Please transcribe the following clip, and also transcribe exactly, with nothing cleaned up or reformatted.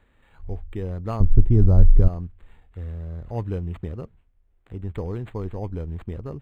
Och eh, bland annat för att tillverka eh, avlövningsmedel. Agent Orange var ett avlövningsmedel.